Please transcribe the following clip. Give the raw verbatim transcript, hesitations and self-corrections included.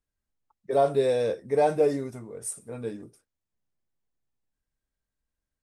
Grande, grande aiuto questo, grande aiuto.